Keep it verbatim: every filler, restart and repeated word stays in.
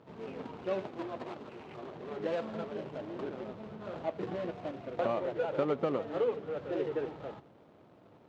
चलो चलो